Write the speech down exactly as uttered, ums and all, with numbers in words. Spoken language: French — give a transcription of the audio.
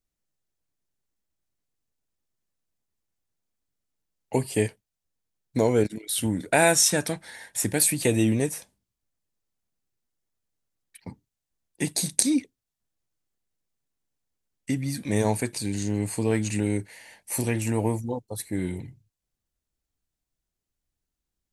Ok. Non, mais je me souviens. Ah, si, attends. C'est pas celui qui a des lunettes? Et Kiki? Et bisous. Mais en fait, je faudrait que je le faudrait que je le revoie parce que